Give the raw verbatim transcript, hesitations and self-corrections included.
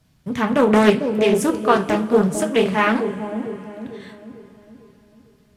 những tháng đầu đời để giúp con tăng cường sức đề kháng.